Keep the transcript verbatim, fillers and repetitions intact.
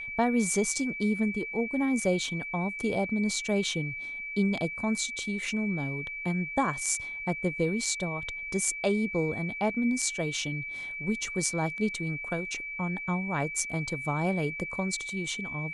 by resisting even the organization of the administration in a constitutional mode, and thus, at the very start, disable an administration which was likely to encroach on our rights and to violate the Constitution of